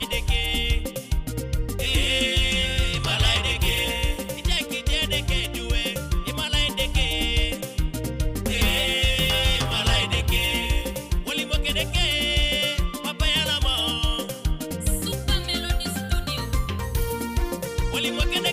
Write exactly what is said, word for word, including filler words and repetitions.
Only